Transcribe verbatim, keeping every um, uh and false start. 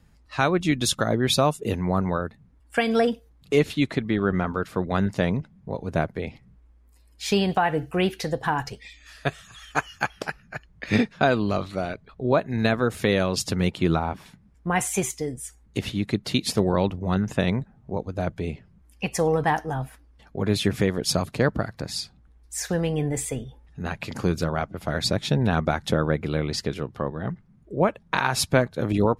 How would you describe yourself in one word? Friendly. If you could be remembered for one thing, what would that be? She invited grief to the party. I love that. What never fails to make you laugh? My sisters. If you could teach the world one thing, what would that be? It's all about love. What is your favorite self-care practice? Swimming in the sea. And that concludes our rapid fire section. Now back to our regularly scheduled program. What aspect of your